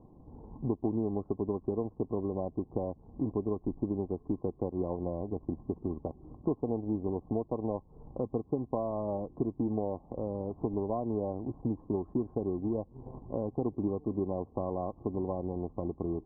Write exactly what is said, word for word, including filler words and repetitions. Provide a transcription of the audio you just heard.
Dopolnjujemo še področje romske problematike in področje civilne zaščite ter javne gasilske službe. To se nam zdi zelo smotrno, predvsem pa krepimo sodelovanje v smislu širše regije, kar vpliva tudi na ostala sodelovanja in ostale projekte.